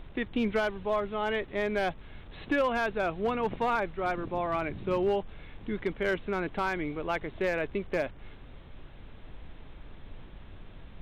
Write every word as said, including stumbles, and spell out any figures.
fifteen driver bars on it, and uh, still has a one oh five driver bar on it. So we'll do a comparison on the timing. But like I said, I think the